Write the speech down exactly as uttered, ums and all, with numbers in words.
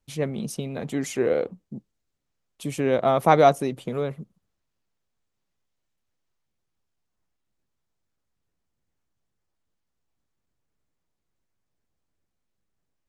这些明星呢？就是就是呃发表自己评论什么。